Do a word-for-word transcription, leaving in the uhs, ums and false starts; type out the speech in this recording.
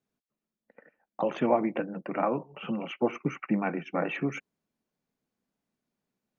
El seu hàbitat natural són els boscos primaris baixos